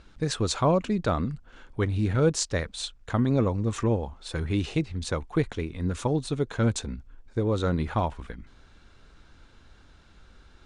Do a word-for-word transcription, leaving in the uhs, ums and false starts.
This was hardly done when he heard steps coming along the floor, so he hid himself quickly in the folds of a curtain. There was only half of him.